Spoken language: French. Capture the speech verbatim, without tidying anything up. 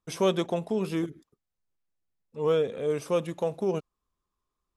Le choix de concours, j'ai eu, ouais, euh, le choix du concours.